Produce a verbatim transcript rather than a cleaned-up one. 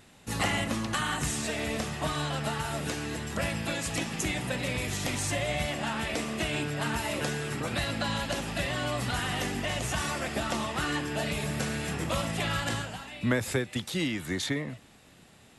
And I said, what about Breakfast at Tiffany? She said, I think I remember the film, and as I recall, I think we both kind of like... Με θετική είδηση